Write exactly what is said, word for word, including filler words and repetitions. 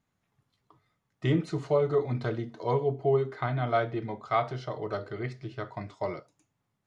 Demzufolge unterliegt Europol keinerlei demokratischer oder gerichtlicher Kontrolle.